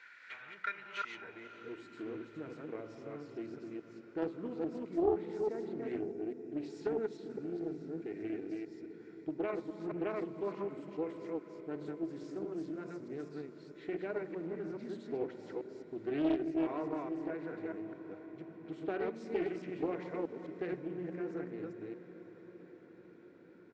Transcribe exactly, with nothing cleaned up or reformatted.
Nunca mentira ali nos campos, nas praças, nas feiras, das luzes que hoje se admiram, nos céus minas anterreiras, do braço do braço forte dos postos, na disposição dos nascimentos, chegaram as maneiras dispostas, podreiras, alma, engajamento, dos parentes que a gente gosta, que termina em casamento.